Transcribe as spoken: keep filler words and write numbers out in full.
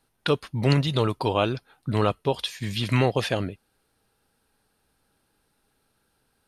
Top bondit dans le corral, dont la porte fut vivement refermée.